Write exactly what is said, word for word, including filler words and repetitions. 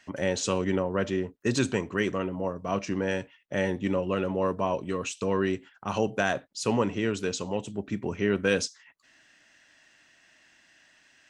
And so, you know, Reggie, it's just been great learning more about you, man. And, you know, learning more about your story. I hope that someone hears this or multiple people hear this